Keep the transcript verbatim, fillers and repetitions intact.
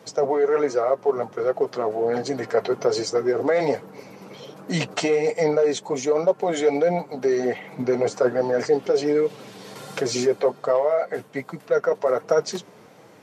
Esta fue realizada por la empresa Cotrafue en el Sindicato de Taxistas de Armenia, y que en la discusión la posición de, de, de nuestra gremial siempre ha sido que si se tocaba el pico y placa para taxis,